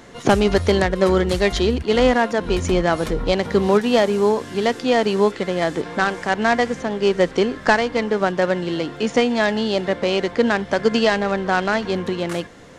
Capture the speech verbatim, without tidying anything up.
சமீபத்தில் நடந்த ஒரு நிகழ்ச்சியில் இளையராஜா பேசியதாவது, எனக்கு மொழி அறிவோ இலக்கிய அறிவோ கிடையாது. நான் கர்நாடக சங்கீதத்தில் கரை கண்டு வந்தவன் இல்லை. இசைஞானி என்ற பெயருக்கு நான் தகுதியானவன் தானா என்று என்னை